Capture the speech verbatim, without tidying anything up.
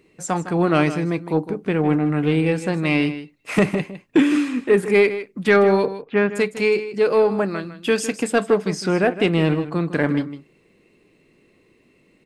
Aunque bueno, a veces me copio, pero bueno, no le digas a nadie. Es que yo, yo sé que, yo, oh, bueno, yo sé que esa profesora tiene algo contra mí.